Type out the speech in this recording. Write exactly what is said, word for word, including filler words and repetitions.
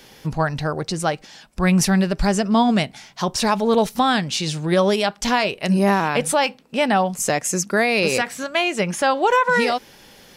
important to her, which is like brings her into the present moment, helps her have a little fun. She's really uptight. And yeah, it's like, you know, sex is great. Sex is amazing. So whatever. He-